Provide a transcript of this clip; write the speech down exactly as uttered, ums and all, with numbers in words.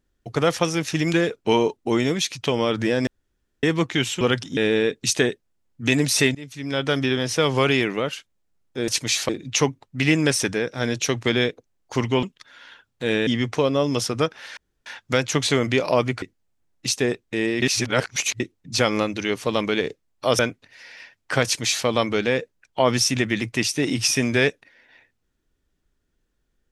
O kadar fazla filmde o oynamış ki Tom Hardy. Yani şeye bakıyorsun olarak e, işte benim sevdiğim filmlerden biri mesela Warrior var. E, çıkmış fa- çok bilinmese de hani çok böyle kurgulu e, iyi bir puan almasa da ben çok seviyorum. Bir abi işte e, kişiler küçük canlandırıyor falan böyle aslında kaçmış falan böyle abisiyle birlikte işte ikisinde